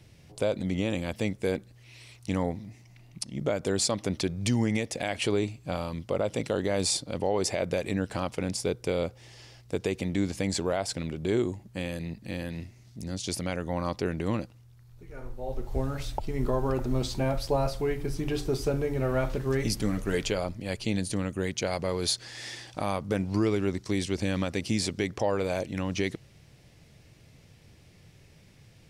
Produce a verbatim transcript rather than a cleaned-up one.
That in the beginning, I think that, you know, you bet there's something to doing it actually, um, but I think our guys have always had that inner confidence that uh, that they can do the things that we're asking them to do, and and you know, it's just a matter of going out there and doing it. I think out of all the corners, Keenan Garber had the most snaps last week. Is he just ascending at a rapid rate? He's doing a great job. Yeah, Keenan's doing a great job. I was uh, been really really pleased with him. I think he's a big part of that. You know, Jacob